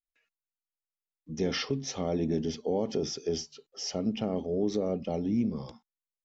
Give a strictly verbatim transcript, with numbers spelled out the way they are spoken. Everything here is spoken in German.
Der Schutzheilige des Ortes ist Santa Rosa da Lima.